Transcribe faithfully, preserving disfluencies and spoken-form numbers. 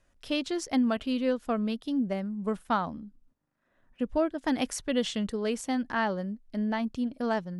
Cages and material for making them were found. Report of an expedition to Laysan Island in nineteen eleven.